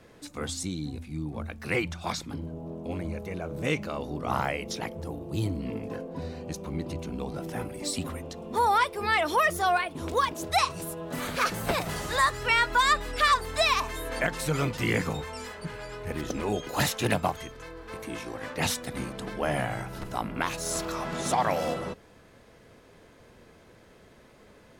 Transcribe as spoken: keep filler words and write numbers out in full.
For see if you are a great horseman. Only a De La Vega who rides like the wind is permitted to know the family secret. Oh, I can ride a horse, all right. Watch this. Look, Grandpa, how's this? Excellent, Diego. There is no question about it. It is your destiny to wear the mask of Zorro.